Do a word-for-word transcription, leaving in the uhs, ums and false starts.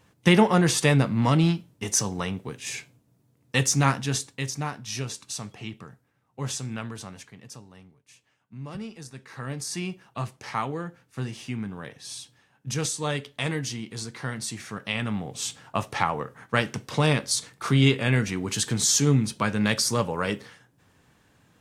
They don't understand that money, it's a language. It's not just, it's not just some paper or some numbers on a screen. It's a language. Money is the currency of power for the human race. Just like energy is the currency for animals of power, right? The plants create energy, which is consumed by the next level, right?